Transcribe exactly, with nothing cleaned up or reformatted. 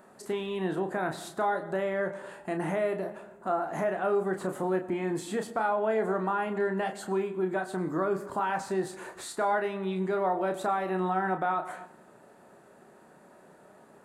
Is we'll kind of start there and head uh, head over to Philippians. Just by way of reminder, next week we've got some growth classes starting. You can go to our website and learn about